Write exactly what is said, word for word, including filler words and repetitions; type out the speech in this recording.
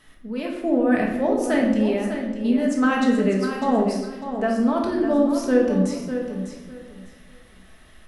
Wherefore, a false idea, inasmuch as it is false, does not involve certainty.